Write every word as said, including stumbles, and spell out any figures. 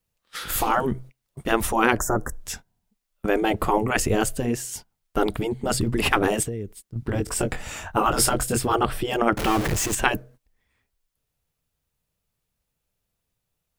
Farm. Wir haben vorher gesagt, wenn mein Congress erster ist, dann gewinnt man es üblicherweise, jetzt blöd gesagt. Aber du sagst, es war noch viereinhalb Tage. Es ist halt